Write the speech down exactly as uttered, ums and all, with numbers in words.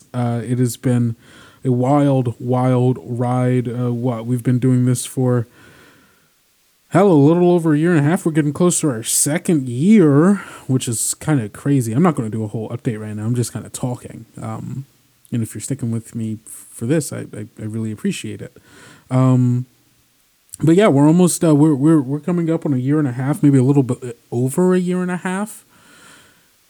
Uh, it has been a wild, wild ride. Uh, what we've been doing this for, hell, a little over a year and a half. We're getting close to our second year, which is kind of crazy. I'm not going to do a whole update right now. I'm just kind of talking. Um, and if you're sticking with me for this, I, I, I really appreciate it. Um, but yeah, we're almost, uh, we're, we're, we're coming up on a year and a half, maybe a little bit over a year and a half.